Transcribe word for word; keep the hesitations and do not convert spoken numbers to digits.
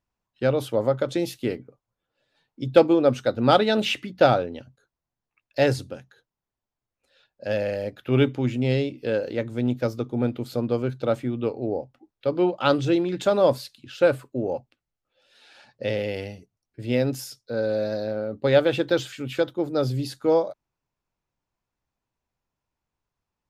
Jarosława Kaczyńskiego. I to był na przykład Marian Śpitalniak, esbek, który później, jak wynika z dokumentów sądowych, trafił do U O P-u. To był Andrzej Milczanowski, szef U O P. Więc pojawia się też wśród świadków nazwisko